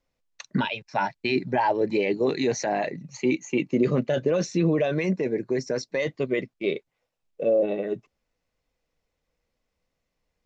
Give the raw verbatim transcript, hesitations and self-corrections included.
Ma infatti, bravo Diego, io sa, sì, sì, ti ricontatterò sicuramente per questo aspetto perché eh,